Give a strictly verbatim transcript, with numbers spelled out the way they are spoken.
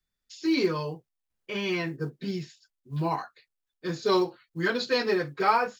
seal and the beast mark. And so we understand that if God